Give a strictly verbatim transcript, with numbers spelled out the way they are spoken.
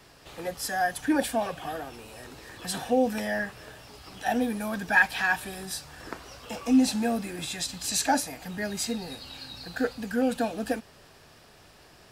and it's uh, it's pretty much falling apart on me. And there's a hole there. I don't even know where the back half is. And this mildew is just, it's disgusting. I can barely sit in it. The, gr the girls don't look at me.